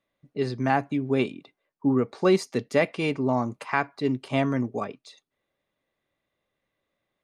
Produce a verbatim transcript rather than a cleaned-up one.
is Matthew Wade, who replaced the decade-long captain Cameron White.